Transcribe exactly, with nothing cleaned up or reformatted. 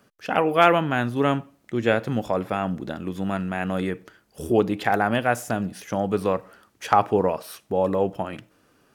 شرق و غرب منظورم دو جهت مخالفه هم بودن، لزوما معنای خود کلمه قصدم نیست. شما بذار چپ و راست، بالا و پایین،